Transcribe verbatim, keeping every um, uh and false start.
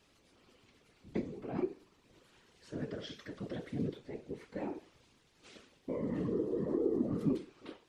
Dobra. Sobie troszeczkę podrapiemy tutaj główkę.